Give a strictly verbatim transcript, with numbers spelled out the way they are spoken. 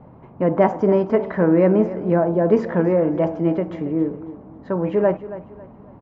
Your designated career means your, your this career is designated to you. So would you like